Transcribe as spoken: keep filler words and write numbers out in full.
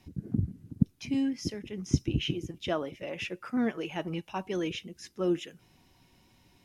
Two certain species of jellyfish are currently having a population explosion.